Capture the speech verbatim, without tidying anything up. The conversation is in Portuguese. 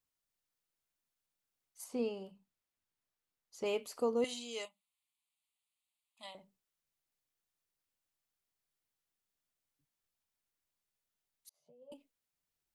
Sim, sei psicologia. É, sim.